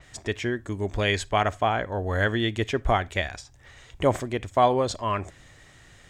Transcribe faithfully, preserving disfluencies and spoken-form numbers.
Stitcher, Google Play, Spotify, or wherever you get your podcasts. Don't forget to follow us on